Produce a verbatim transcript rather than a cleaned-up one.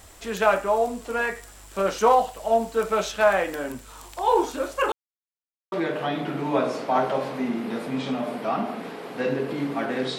uit de omtrek verzocht om te verschijnen. Oh, zuster. We are trying to do as part of the definition of done. Then the team adheres